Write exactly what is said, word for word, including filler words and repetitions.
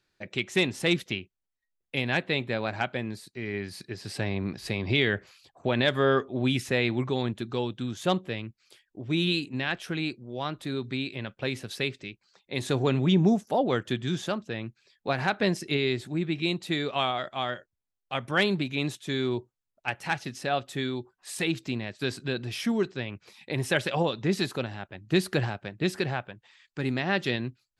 that kicks in, safety. And I think that what happens is is the same same here. Whenever we say we're going to go do something, we naturally want to be in a place of safety. And so when we move forward to do something, what happens is we begin to, our our our brain begins to attach itself to safety nets, this, the, the sure thing. And it starts saying, oh, this is going to happen. This could happen. This could happen. But imagine